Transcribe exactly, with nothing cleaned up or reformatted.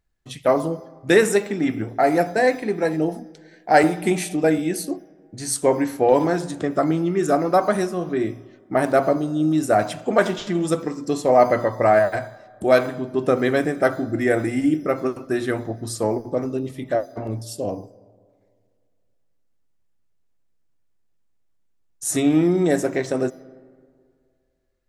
te causa um desequilíbrio. Aí até equilibrar de novo, aí quem estuda isso descobre formas de tentar minimizar. Não dá para resolver, mas dá para minimizar. Tipo como a gente usa protetor solar para ir para praia, o agricultor também vai tentar cobrir ali para proteger um pouco o solo, para não danificar muito o solo. Sim, essa questão das